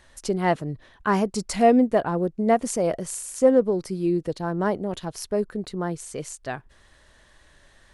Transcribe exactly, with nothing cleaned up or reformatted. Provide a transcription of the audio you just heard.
in heaven, I had determined that I would never say a syllable to you that I might not have spoken to my sister.